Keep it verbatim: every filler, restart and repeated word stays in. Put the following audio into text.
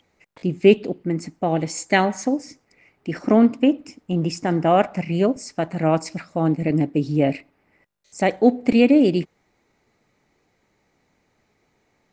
die wet op munisipale stelsels, die grondwet en die standaardreëls wat raadsvergaderinge beheer. Sy optrede het die